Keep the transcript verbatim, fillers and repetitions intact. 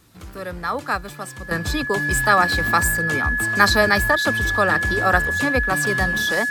w którym nauka wyszła z podręczników i stała się fascynująca. Nasze najstarsze przedszkolaki oraz uczniowie klas jeden trzy